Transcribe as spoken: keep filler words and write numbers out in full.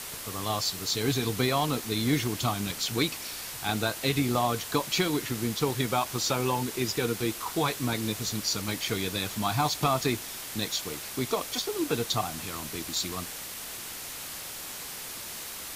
for the last of the series. It'll be on at the usual time next week, and that Eddie Large Gotcha, which we've been talking about for so long, is going to be quite magnificent, so make sure you're there for my house party next week. We've got just a little bit of time here on B B C One.